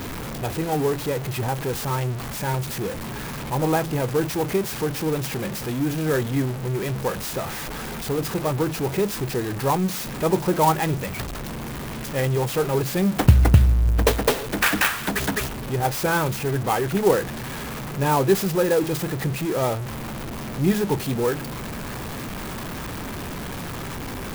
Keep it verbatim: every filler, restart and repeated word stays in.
Nothing won't work yet because you have to assign sounds to it. On the left you have virtual kits, virtual instruments. The users are you when you import stuff. So let's click on virtual kits, which are your drums. Double click on anything. And you'll start noticing you have sounds triggered by your keyboard. Now this is laid out just like a computer, uh, musical keyboard.